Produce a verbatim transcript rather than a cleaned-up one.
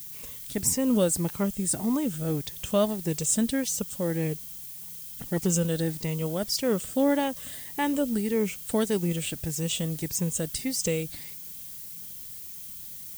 Gibson was McCarthy's only vote. Twelve of the dissenters supported Representative Daniel Webster of Florida, and the leader for the leadership position. Gibson said Tuesday